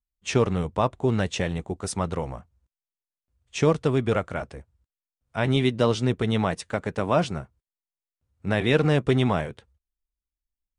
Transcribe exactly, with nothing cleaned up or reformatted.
черную папку начальнику космодрома. Чёртовы бюрократы. Они ведь должны понимать, как это важно. Наверное, понимают.